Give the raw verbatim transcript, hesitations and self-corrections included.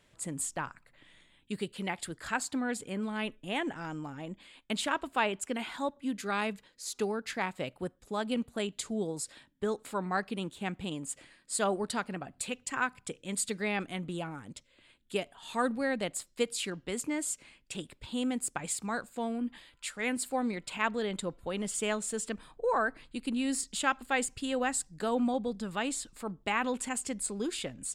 It's in stock. You could connect with customers inline and online. And Shopify, it's going to help you drive store traffic with plug-and-play tools built for marketing campaigns. So we're talking about TikTok to Instagram and beyond. Get hardware that fits your business, take payments by smartphone, transform your tablet into a point-of-sale system, or you can use Shopify's P O S Go mobile device for battle-tested solutions.